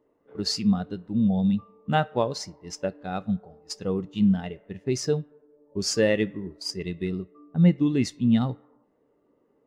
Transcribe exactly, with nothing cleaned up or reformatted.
aproximada de um homem, na qual se destacavam com extraordinária perfeição o cérebro, o cerebelo, a medula espinhal.